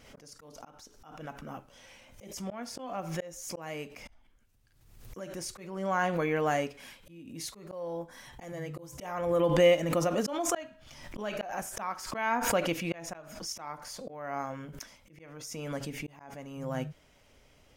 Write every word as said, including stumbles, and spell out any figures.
It just goes up, up and up and up. It's more so of this like, like the squiggly line where you're like, you, you squiggle and then it goes down a little bit and it goes up. It's almost like, like a, a stocks graph. Like if you guys have stocks or um, if you ever seen, like if you have any like